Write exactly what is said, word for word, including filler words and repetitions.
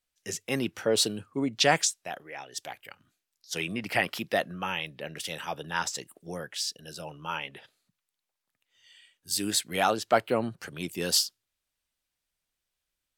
is any person who rejects that reality spectrum. So you need to kind of keep that in mind to understand how the Gnostic works in his own mind. Zeus, reality spectrum. Prometheus,